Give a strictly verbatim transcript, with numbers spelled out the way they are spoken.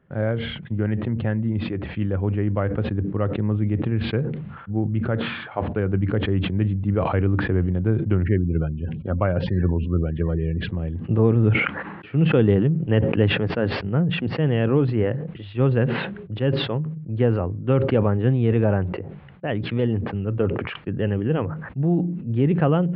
Eğer yönetim kendi inisiyatifiyle hocayı bypass edip Burak Yılmaz'ı getirirse bu birkaç hafta ya da birkaç ay içinde ciddi bir ayrılık sebebine de dönüşebilir bence. Yani bayağı siniri bozulur bence Valerian İsmail'in. Doğrudur. Şunu söyleyelim netleşmesi açısından. Şimdi seneye Rozier, Joseph, Jetson, Gezal. Dört yabancının yeri garanti. Belki Wellington'da dört buçuk denebilir ama bu geri kalan